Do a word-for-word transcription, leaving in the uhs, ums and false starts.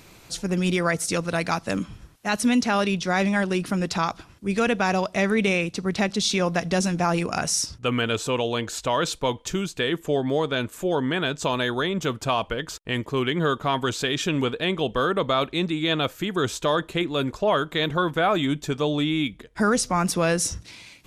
for the media rights deal that I got them. That's a mentality driving our league from the top. We go to battle every day to protect a shield that doesn't value us. The Minnesota Lynx star spoke Tuesday for more than four minutes on a range of topics, including her conversation with Engelbert about Indiana Fever star Caitlin Clark and her value to the league. Her response was,